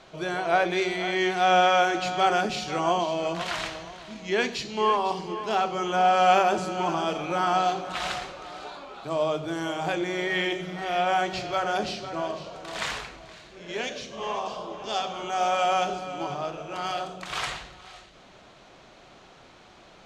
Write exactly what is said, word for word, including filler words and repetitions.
علی اکبرش را یک ماه قبل از محرم داده، علی اکبرش را یک ماه قبل از محرم